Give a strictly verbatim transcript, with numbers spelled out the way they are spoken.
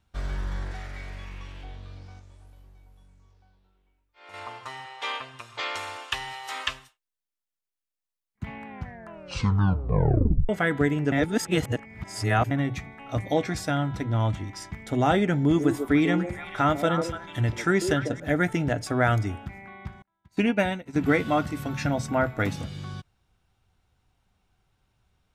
Vibrating the advantage of ultrasound technologies to allow you to move with freedom, confidence, and a true sense of everything that surrounds you. Sunuband is a great multifunctional smart bracelet.